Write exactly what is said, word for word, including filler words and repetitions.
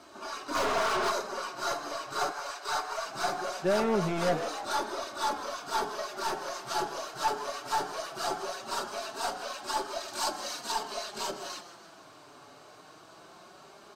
Down here.